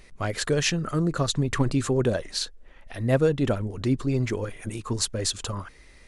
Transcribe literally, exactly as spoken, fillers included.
My excursion only cost me twenty-four days, and never did I more deeply enjoy an equal space of time.